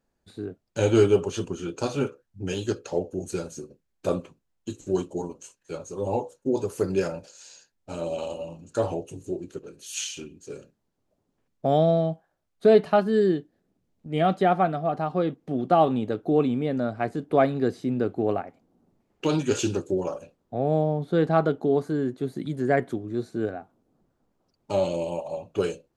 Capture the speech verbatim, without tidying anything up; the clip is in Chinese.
是。哎，对对，不是不是，它是每一个陶锅这样子，单独一锅一锅的煮这样子，然后锅的分量，呃，刚好足够一个人吃这样。哦，所以它是你要加饭的话，它会补到你的锅里面呢，还是端一个新的锅来？端一个新的锅来。哦，所以它的锅是就是一直在煮就是了啦。呃，对，